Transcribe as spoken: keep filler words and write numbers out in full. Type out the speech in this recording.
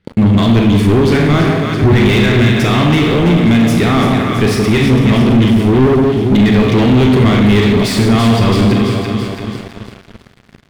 nog een ander niveau, zeg maar. Hoe ga jij daar mentaal mee om? Met ja, presteren op een ander niveau, niet meer dat landelijke, maar meer nationaal, zelfs in de